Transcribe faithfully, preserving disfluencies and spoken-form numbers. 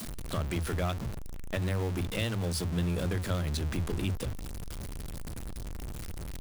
not be forgotten, and there will be animals of many other kinds, and people eat them.